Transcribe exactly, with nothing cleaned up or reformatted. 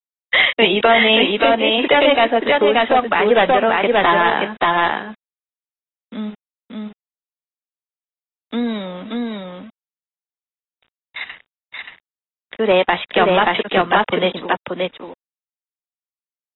이번에 이번에 수련회 가서 수련회 가서 많이 만들어오겠다. 음, 음, 음, 음. 그래 맛있게 그래, 엄마 맛있게 엄마 보내줘. 보내줘.